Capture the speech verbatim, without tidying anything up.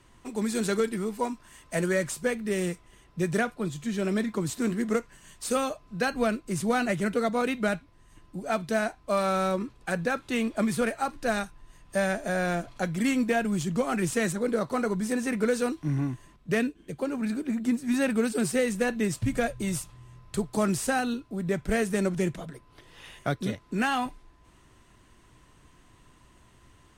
Commissions are going to be formed, and we expect the the draft constitution, amended constitution, to be brought. So that one is one I cannot talk about it, but after um, adapting, I mean, sorry, after uh, uh, agreeing that we should go on recess according to our conduct of business regulation, mm-hmm. then the conduct of business regulation says that the speaker is to consult with the president of the republic. Okay. N- now.